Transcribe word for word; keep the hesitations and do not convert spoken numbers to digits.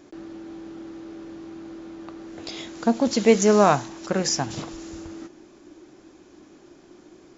как у тебя дела крыса